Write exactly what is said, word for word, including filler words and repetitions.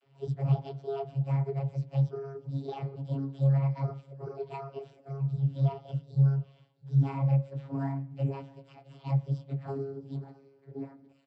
Ich bereite die Vergabe der Versprechen, die er mit dem Thema aufgegangen ist und die wer es ihm die Jahre zuvor belastet hat, herzlich willkommen, Simon. Guten Abend.